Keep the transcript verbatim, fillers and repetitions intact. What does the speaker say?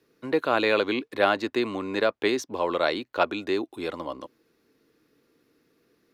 തൻ്റെ കാലയളവിൽ രാജ്യത്തെ മുൻനിര പേസ് ബൗളറായി കപിൽ ദേവ് ഉയർന്നുവന്നു.